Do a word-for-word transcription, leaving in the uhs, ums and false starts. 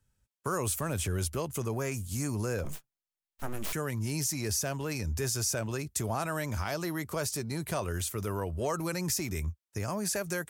Burrow's furniture is built for the way you live. From ensuring easy assembly and disassembly to honoring highly requested new colors for their award-winning seating, they always have their